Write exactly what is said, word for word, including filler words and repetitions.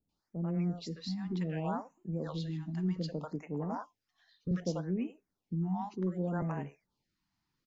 L'administració en general i els ajuntaments en particular fan servir molt programari.